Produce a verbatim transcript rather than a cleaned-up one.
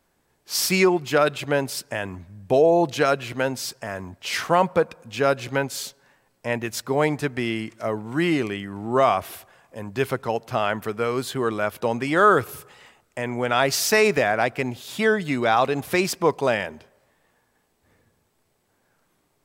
seal judgments and bowl judgments and trumpet judgments, and it's going to be a really rough and difficult time for those who are left on the earth. And when I say that, I can hear you out in Facebook land.